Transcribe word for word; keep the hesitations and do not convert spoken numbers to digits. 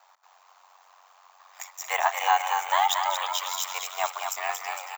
Сбер, а ты знаешь, что у меня через четыре дня будет день рождения?